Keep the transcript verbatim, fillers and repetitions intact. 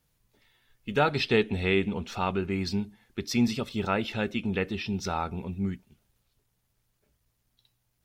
Die dargestellten Helden und Fabelwesen beziehen sich auf die reichhaltigen lettischen Sagen und Mythen.